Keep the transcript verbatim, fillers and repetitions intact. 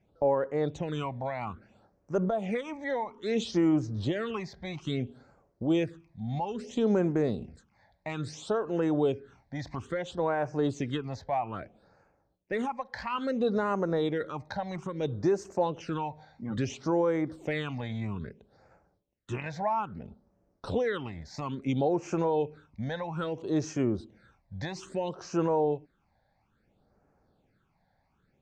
or Antonio Brown. The behavioral issues, generally speaking, with most human beings, and certainly with these professional athletes that get in the spotlight, they have a common denominator of coming from a dysfunctional, yeah. destroyed family unit. Dennis Rodman, clearly some emotional, mental health issues, dysfunctional